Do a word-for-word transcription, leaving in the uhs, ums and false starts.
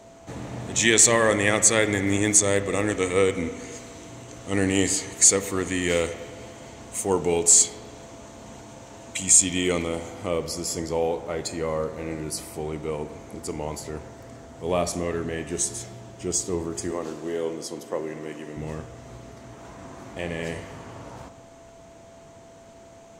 the G S R on the outside and in the inside, but under the hood and underneath, except for the uh, four bolts P C D on the hubs. This thing's all I T R and it is fully built. It's a monster. The last motor made just just over two hundred wheel, and this one's probably going to make even more. N A.